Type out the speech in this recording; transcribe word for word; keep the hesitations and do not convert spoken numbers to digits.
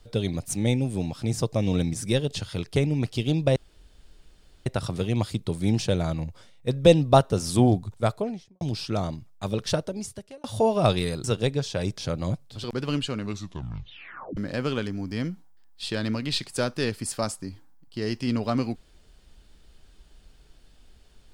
יותר עם עצמנו, והוא מכניס אותנו למסגרת שחלקנו מכירים בה את החברים הכי טובים שלנו, את בן בת הזוג, והכל נשמע מושלם. אבל כשאתה מסתכל אחורה, אריאל, זה רגע שהיית שונות. יש הרבה דברים שהאוניברסיטה מעבר ללימודים, שאני מרגיש שקצת פספסתי, כי הייתי נורא מרוכז.